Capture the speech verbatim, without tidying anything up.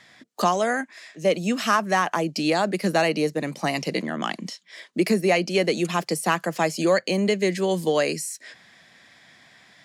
caller, that you have that idea because that idea has been implanted in your mind. Because the idea that you have to sacrifice your individual voice